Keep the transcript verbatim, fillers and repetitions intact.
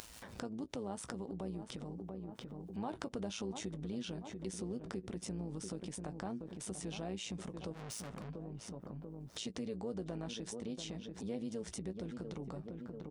как будто ласково убаюкивал. Марко подошел чуть ближе и с улыбкой протянул высокий стакан со освежающим фруктовым соком. «Четыре года до нашей встречи я видел в тебе только друга.